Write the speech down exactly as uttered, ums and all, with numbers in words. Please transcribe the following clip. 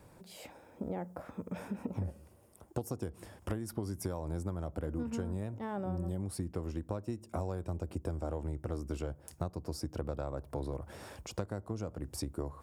nejak... V podstate predispozícia ale neznamená predurčenie. Mm-hmm. Áno, áno. Nemusí to vždy platiť, ale je tam taký ten varovný prst, že na toto si treba dávať pozor. Čo taká koža pri psíkoch?